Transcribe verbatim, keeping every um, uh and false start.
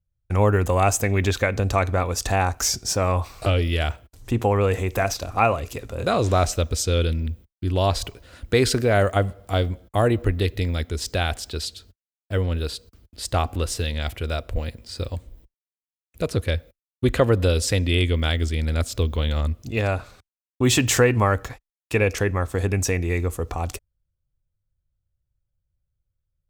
in order. The last thing we just got done talking about was tax. So, oh yeah, people really hate that stuff. I like it, but that was last episode, and we lost. Basically, I, I've, I'm already predicting like the stats. Just everyone just stopped listening after that point. So that's okay. We covered the San Diego magazine, and that's still going on. Yeah, we should trademark, get a trademark for Hidden San Diego for a podcast.